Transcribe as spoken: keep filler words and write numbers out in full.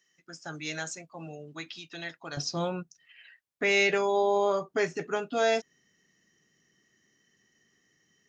pues también hacen como un huequito en el corazón, pero pues de pronto es